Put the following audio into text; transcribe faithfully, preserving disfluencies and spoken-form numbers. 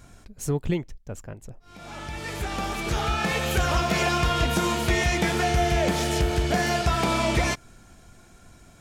So klingt das Ganze.